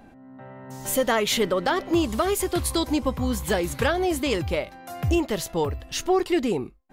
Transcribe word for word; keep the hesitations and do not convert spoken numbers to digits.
Sedaj še dodatni dvajset odstotni popust za izbrane izdelke. Intersport, šport ljudem.